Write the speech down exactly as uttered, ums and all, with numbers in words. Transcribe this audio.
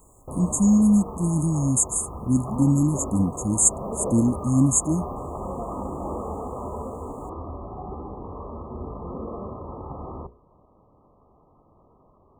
Continuing programs with diminished interest, still honesty.